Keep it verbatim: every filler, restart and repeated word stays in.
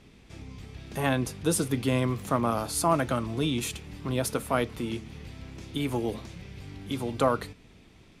And this is the game from uh, Sonic Unleashed, when he has to fight the evil, evil dark